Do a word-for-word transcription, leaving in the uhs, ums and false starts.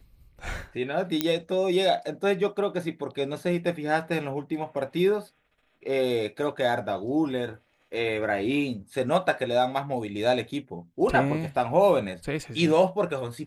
Si no, D J todo llega. Entonces yo creo que sí, porque no sé si te fijaste en los últimos partidos, eh, creo que Arda Güler, eh, Brahim, se nota que le dan más movilidad al equipo. Una, porque Sí, están jóvenes, sí, sí, y sí. dos, porque son